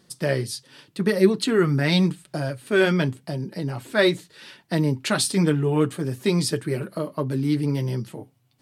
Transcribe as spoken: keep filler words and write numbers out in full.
days, to be able to remain uh, firm and, and in our faith and in trusting the Lord for the things that we are, are believing in Him for.